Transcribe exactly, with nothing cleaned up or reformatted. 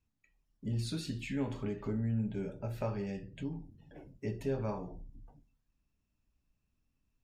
Il se situe entre les communes de Afariaitú et Tervaru.